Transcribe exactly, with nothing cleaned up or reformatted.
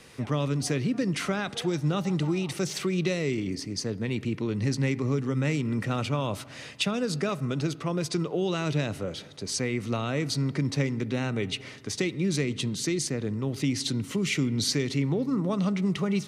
Pravin said he'd been trapped with nothing to eat for three days. He said many people in his neighborhood remain cut off. China's government has promised an all-out effort to save lives and contain the damage. The state news agency said in northeastern Fushun City more than one hundred twenty